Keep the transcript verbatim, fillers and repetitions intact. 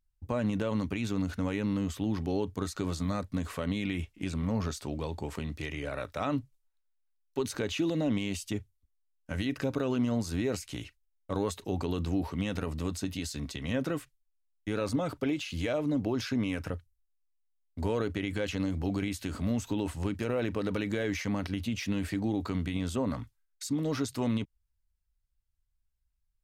Толпа недавно призванных на военную службу отпрысков знатных фамилий из множества уголков империи Аратан подскочила на месте. Вид капрал имел зверский, рост около двух метров двадцати сантиметров и размах плеч явно больше метра. Горы перекачанных бугристых мускулов выпирали под облегающим атлетичную фигуру комбинезоном с множеством не